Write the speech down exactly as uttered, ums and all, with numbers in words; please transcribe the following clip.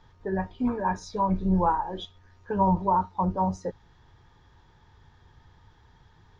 de l'accumulation de nuages que l'on voit pendant cette